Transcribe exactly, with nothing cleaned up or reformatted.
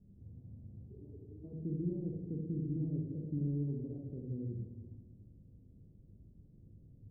А ты знаешь, что ты знаешь, как моего брата зовут?